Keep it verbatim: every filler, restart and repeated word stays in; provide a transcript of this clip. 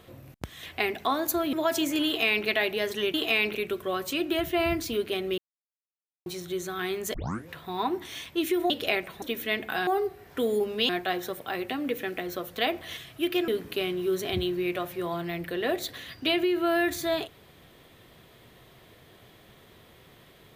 And also you watch easily and get ideas related and to crochet. Dear friends, you can make these designs at home. If you want to make at home different uh, want to make uh, types of item, different types of thread, you can you can use any weight of yarn and colors. Dear viewers, uh,